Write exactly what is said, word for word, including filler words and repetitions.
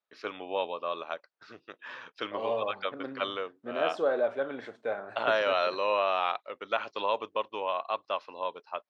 فيلم بابا ده والّا حاجة. فيلم بابا ده آه، كان من بيتكلم من أسوأ الأفلام اللي شُفتها. أيوه، اللي هو من ناحية الهابط برضه أبدع في الهابط حتى.